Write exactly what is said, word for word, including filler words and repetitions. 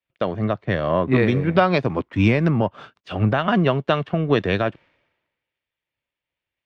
다고 생각해요. 그 예. 민주당에서 뭐 뒤에는 뭐 정당한 영장 청구에 대해 가지고